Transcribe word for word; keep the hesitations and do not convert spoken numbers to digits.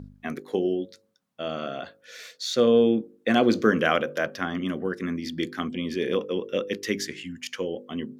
and the cold. Uh, so, and I was burned out at that time, you know, working in these big companies, it, it, it takes a huge toll on your,